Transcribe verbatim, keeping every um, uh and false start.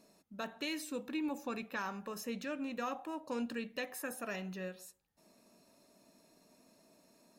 Batté il suo primo fuoricampo sei giorni dopo contro i Texas Rangers.